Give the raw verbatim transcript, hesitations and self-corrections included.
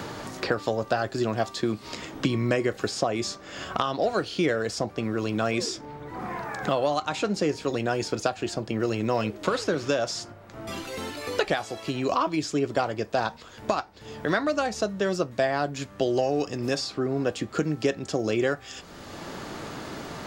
careful with that because you don't have to be mega precise. Um, over here is something really nice. Oh, well, I shouldn't say it's really nice, but it's actually something really annoying. First, there's this. The castle key. You obviously have got to get that. But remember that I said there's a badge below in this room that you couldn't get until later?